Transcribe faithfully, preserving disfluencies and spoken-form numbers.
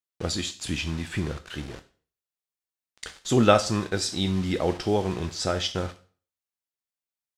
was ich zwischen die Finger kriege. So lassen es ihnen die Autoren und Zeichner